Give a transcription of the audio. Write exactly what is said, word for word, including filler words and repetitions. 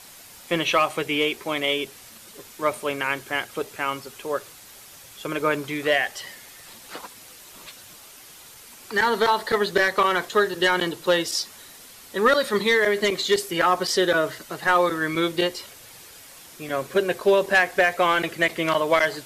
finish off with the eight point eight, roughly nine foot-pounds of torque. So I'm going to go ahead and do that. Now the valve cover's back on. I've torqued it down into place. And really from here, everything's just the opposite of, of how we removed it. You know, putting the coil pack back on and connecting all the wires.